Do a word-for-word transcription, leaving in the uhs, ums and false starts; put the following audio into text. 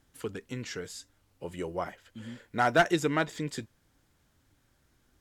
for the interests of your wife. Mm-hmm. Now, that is a mad thing to